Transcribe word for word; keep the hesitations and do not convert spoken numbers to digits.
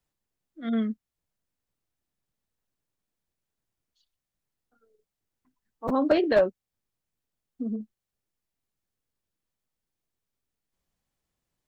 Ừm. Cũng hông biết được.